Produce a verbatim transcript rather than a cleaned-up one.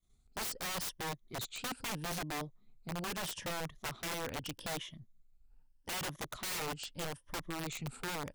This aspect is chiefly visible in what is termed the higher education, that of the college and of preparation for it.